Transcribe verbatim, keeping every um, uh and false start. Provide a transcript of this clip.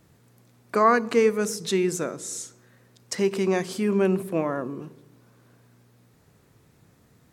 God gave us Jesus, taking a human form.